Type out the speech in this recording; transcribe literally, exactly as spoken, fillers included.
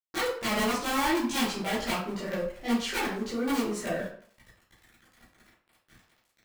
Mama was already duty by talking to her and trying to amuse her.